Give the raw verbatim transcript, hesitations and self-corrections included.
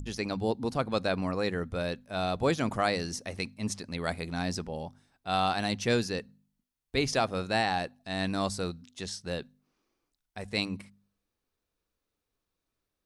interesting. We'll we'll talk about that more later. But uh, Boys Don't Cry is, I think, instantly recognizable, uh, and I chose it based off of that, and also just that I think